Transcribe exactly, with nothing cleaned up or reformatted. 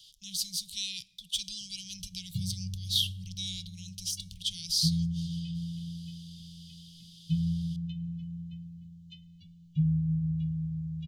nel senso che succedono veramente delle cose un po' assurde durante sto processo.